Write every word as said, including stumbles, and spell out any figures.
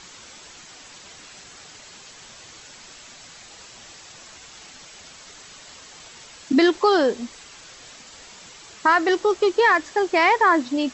बिल्कुल। हाँ बिल्कुल, क्योंकि आजकल क्या है, राजनीति